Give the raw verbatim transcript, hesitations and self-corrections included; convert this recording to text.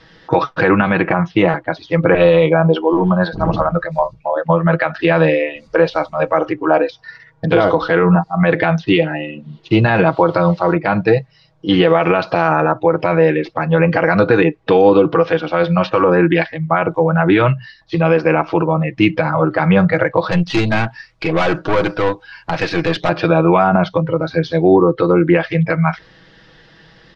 coger una mercancía, casi siempre grandes volúmenes, estamos hablando que mo- movemos mercancía de empresas, no de particulares. Entonces, claro. coger una mercancía en China, en la puerta de un fabricante, y llevarla hasta la puerta del español, encargándote de todo el proceso, ¿sabes? No solo del viaje en barco o en avión, sino desde la furgonetita o el camión que recoge en China, que va al puerto, haces el despacho de aduanas, contratas el seguro, todo el viaje internacional